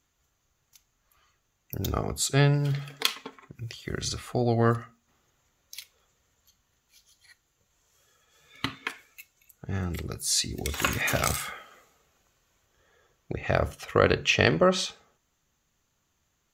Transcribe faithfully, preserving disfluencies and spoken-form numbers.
And now it's in, and here's the follower. And let's see what we have. We have threaded chambers.